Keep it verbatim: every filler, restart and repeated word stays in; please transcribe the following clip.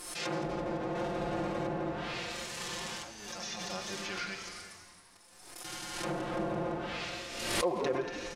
Oh, damn it.